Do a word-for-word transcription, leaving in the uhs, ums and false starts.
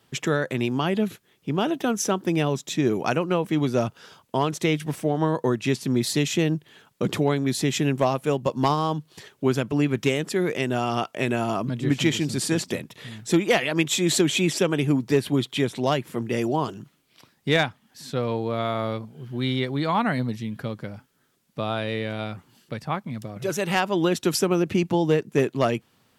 and he might have he might have done something else too. I don't know if he was a onstage performer or just a musician, a touring musician in vaudeville. But Mom was, I believe, a dancer and a and a magician's, magician's assistant. assistant. Yeah. So yeah, I mean, she so she's somebody who this was just like from day one. Yeah. So uh, we we honor Imogene Coca by uh, by talking about her. Does it have a list of some of the people that that like